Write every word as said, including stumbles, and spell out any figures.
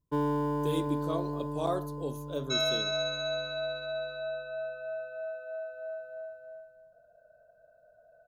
They become a part of everything.